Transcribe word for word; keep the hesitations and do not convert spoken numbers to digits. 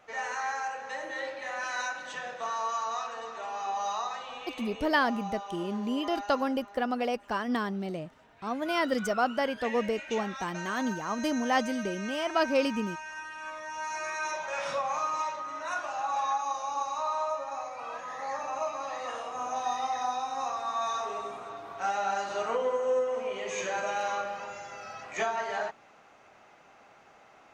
ವಿಫಲ ಆಗಿದ್ದಕ್ಕೆ ಲೀಡರ್ ತಗೊಂಡಿದ್ ಕ್ರಮಗಳೇ ಕಾರಣ ಅಂದ್ಮೇಲೆ ಅವನೇ ಅದ್ರ ಜವಾಬ್ದಾರಿ ತಗೋಬೇಕು ಅಂತ ನಾನ್ ಯಾವ್ದೇ ಮುಲಾಜಿಲ್ದೆ ನೇರವಾಗಿ ಹೇಳಿದೀನಿ.